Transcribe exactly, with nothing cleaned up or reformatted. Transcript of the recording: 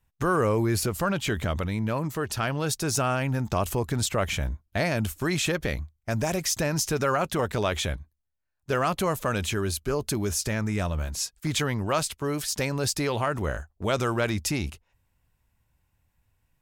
Burrow is a furniture company known for timeless design and thoughtful construction, and free shipping, and that extends to their outdoor collection. Their outdoor furniture is built to withstand the elements, featuring rust-proof stainless steel hardware, weather-ready teak,